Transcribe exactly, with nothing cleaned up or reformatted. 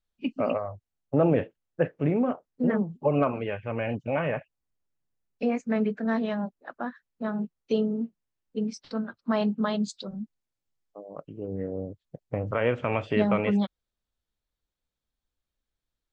Uh, enam ya? Eh, lima? enam. Oh, enam ya, sama yang tengah ya? Iya, sama yang di tengah yang apa? Yang ting, ting stone, main main stone. Oh iya, iya. Yang terakhir sama si Yang Tony punya